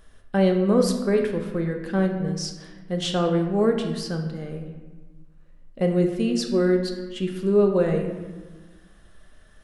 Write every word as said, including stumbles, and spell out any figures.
I am most grateful for your kindness and shall reward you some day." And with these words she flew away.